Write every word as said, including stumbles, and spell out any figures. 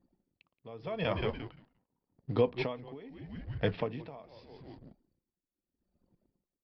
Lasagna, gobchang gui, and fajitas.